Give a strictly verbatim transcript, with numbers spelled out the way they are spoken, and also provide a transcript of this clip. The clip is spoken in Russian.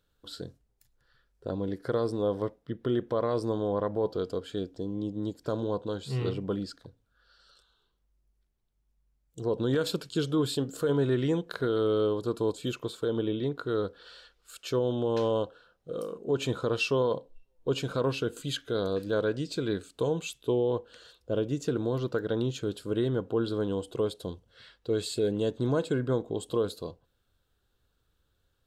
Там или к разному, или по-разному работают вообще. Это не, не к тому относится mm. даже близко. Вот, но я все-таки жду Family Link, вот эту вот фишку с Family Link, в чем очень хорошо, очень хорошая фишка для родителей в том, что родитель может ограничивать время пользования устройством. То есть не отнимать у ребенка устройство,